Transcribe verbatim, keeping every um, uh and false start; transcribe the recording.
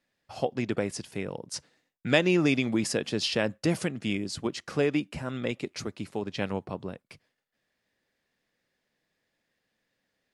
hotly debated fields. Many leading researchers share different views, which clearly can make it tricky for the general public.